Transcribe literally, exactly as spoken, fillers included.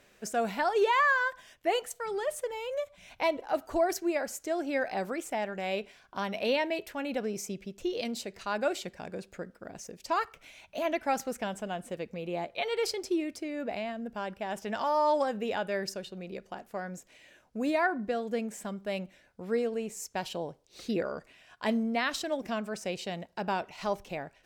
So hell yeah! Thanks for listening. And of course, we are still here every Saturday on A M eight twenty W C P T in Chicago, Chicago's Progressive Talk, and across Wisconsin on Civic Media, in addition to YouTube and the podcast and all of the other social media platforms. We are building something really special here, a national conversation about healthcare,